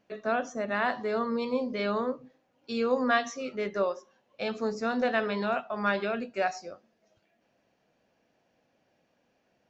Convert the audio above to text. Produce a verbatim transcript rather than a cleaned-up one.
vector será de un mínim de un y un maxi de dos, en función de la menor o mayor liquidación.